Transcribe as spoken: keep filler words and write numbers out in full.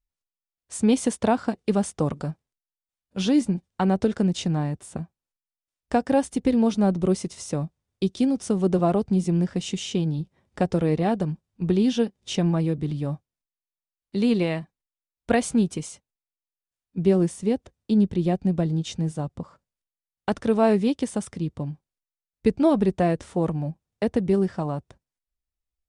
Смеси страха и восторга. Жизнь, она только начинается. Как раз теперь можно отбросить все и кинуться в водоворот неземных ощущений, которые рядом, ближе, чем мое белье. Лилия. Проснитесь. Белый свет и неприятный больничный запах. Открываю веки со скрипом. Пятно обретает форму. Это белый халат.